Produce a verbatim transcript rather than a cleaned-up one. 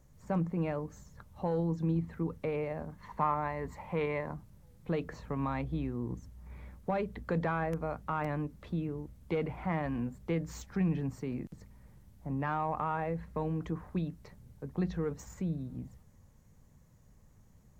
Something else hauls me through air, thighs, hair, flakes from my heels. White Godiva, iron peel, dead hands, dead stringencies. And now I foam to wheat, a glitter of seas.